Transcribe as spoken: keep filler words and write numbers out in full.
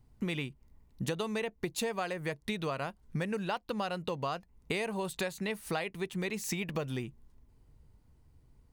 ਮਿਲੀ ਜਦੋਂ ਮੇਰੇ ਪਿੱਛੇ ਵਾਲੇ ਵਿਅਕਤੀ ਦੁਆਰਾ ਮੈਨੂੰ ਲੱਤ ਮਾਰਨ ਤੋਂ ਬਾਅਦ ਏਅਰ ਹੋਸਟੈਸ ਨੇ ਫਲਾਈਟ ਵਿੱਚ ਮੇਰੀ ਸੀਟ ਬਦਲੀ।